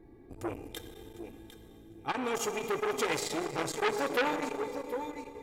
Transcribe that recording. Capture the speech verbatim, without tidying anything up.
Punto. Hanno subito processi da ascoltatori